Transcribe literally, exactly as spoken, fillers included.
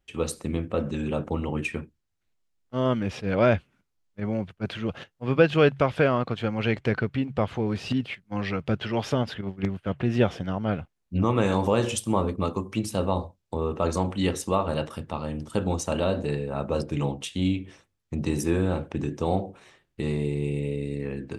Tu vois, c'était même pas de la bonne nourriture. Non, mais c'est ouais. Mais bon, on peut pas toujours, on peut pas toujours être parfait, hein. Quand tu vas manger avec ta copine, parfois aussi, tu manges pas toujours sain parce que vous voulez vous faire plaisir, c'est normal. Non, mais en vrai, justement, avec ma copine, ça va. Euh, par exemple, hier soir, elle a préparé une très bonne salade euh, à base de lentilles, des œufs, un peu de thon et